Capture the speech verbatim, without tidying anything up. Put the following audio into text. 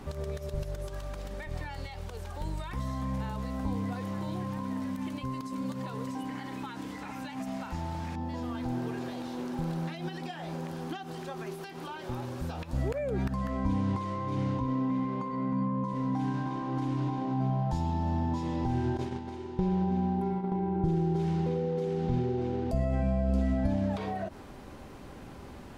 Restaurant that was Bull Rush, uh, we call Road Pool, connected to Muka, which is the inner pipe, which is our flex pipe. Inline coordination. Aim of the game, not to drop a stick line, so. Woo!